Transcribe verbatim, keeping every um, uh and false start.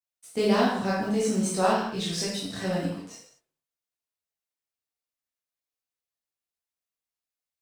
Stella pour raconter son histoire et je vous souhaite une très bonne écoute.